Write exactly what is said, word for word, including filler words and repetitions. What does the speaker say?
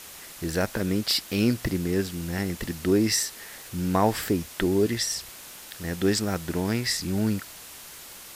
exatamente entre mesmo, né, entre dois malfeitores, né, dois ladrões, e um